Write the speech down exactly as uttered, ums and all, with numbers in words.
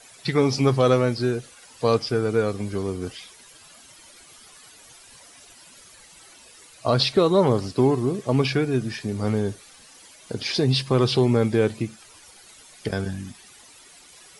İşi konusunda para bence bazı şeylere yardımcı olabilir. Aşkı alamaz doğru ama şöyle düşüneyim hani ya düşünsene hiç parası olmayan bir erkek yani